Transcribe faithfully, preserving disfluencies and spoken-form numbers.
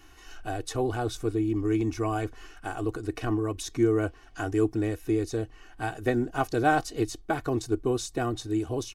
uh, Toll House for the Marine Drive, uh, a look at the Camera Obscura and the Open Air Theatre. Uh, then after that, it's back onto the bus down to the Horse